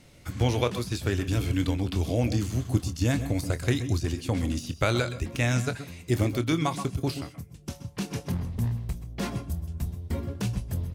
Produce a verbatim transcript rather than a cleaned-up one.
Bonjour à tous et soyez les bienvenus dans notre rendez-vous quotidien consacré aux élections municipales des quinze et vingt-deux mars prochains.